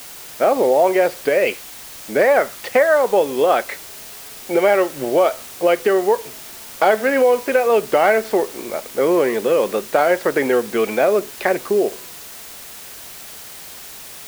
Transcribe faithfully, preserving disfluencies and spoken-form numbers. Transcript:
That was a long-ass day. They have terrible luck. No matter what. Like, they were... I really want to see that little dinosaur... Not really little. The dinosaur thing they were building. That looked kind of cool.